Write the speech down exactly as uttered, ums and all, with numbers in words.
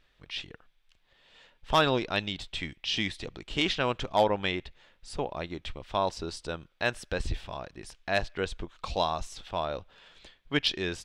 which here. Finally, I need to choose the application I want to automate, so I go to my file system and specify this address book class file, which is